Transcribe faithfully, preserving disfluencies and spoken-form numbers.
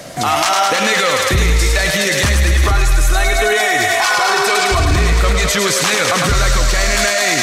Uh-huh. That nigga, he think he a gangster, he probably still slanging three eighty. Probably told you I'm lit, come get you a sniff. I'm built like cocaine in the eighties.